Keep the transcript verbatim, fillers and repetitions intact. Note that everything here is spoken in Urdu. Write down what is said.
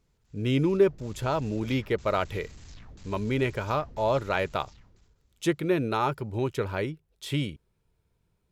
نینو نے پوچھا مولی کے پراٹھے، ممی نے کہا اور رائتہ۔ چک نے ناک بھوں چڑھائی، چھی!